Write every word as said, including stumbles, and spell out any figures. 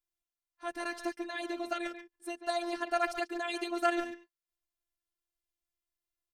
働きたくないでござる。絶対に働きたくないでござる。